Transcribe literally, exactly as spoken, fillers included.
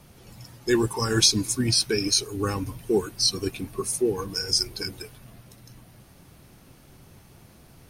They require some free space around the port so they can perform as intended.